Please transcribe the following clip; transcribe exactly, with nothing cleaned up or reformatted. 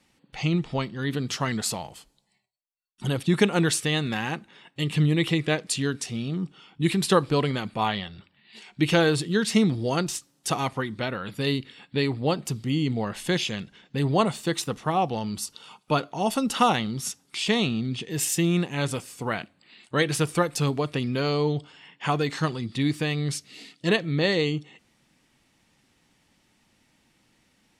pain point you're even trying to solve. And if you can understand that and communicate that to your team, you can start building that buy-in, because your team wants to operate better. They they want to be more efficient. They want to fix the problems, but oftentimes change is seen as a threat, right? It's a threat to what they know, how they currently do things, and it may